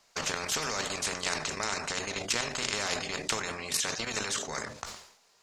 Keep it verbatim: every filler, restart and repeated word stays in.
non solo agli insegnanti ma anche ai dirigenti e ai direttori amministrativi delle scuole.